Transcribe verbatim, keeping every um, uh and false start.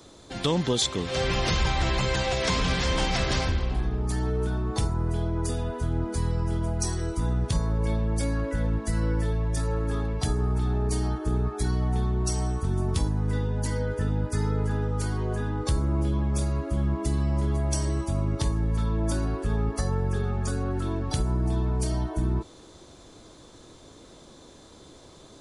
Don Bosco.